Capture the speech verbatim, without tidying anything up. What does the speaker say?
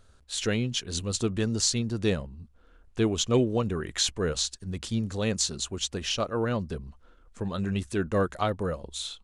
Strange as must have been the scene to them, there was no wonder expressed in the keen glances which they shot around them from underneath their dark eyebrows.